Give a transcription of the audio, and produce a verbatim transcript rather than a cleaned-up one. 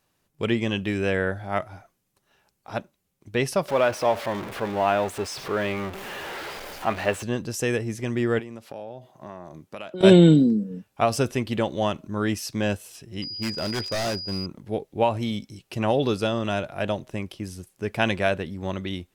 What are you going to do there? I, I, based off what I saw from, from Lyles this spring, I'm hesitant to say that he's going to be ready in the fall. Um, but I, mm. I, I also think you don't want Maurice Smith. He, he's undersized, and w- while he, he can hold his own, I, I don't think he's the kind of guy that you want to be